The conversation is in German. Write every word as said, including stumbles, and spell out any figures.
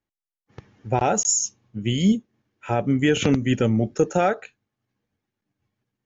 Was? Wie? Haben wir schon wieder Muttertag?